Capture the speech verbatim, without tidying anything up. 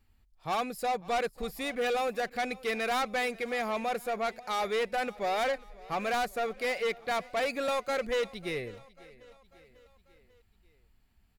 हम सब बड़ खुसी भेलहुँ जखन केनरा बैंकमे हमर सभक आवेदन पर हमरा सभकेँ एकटा पैघ लॉकर भेटि गेल।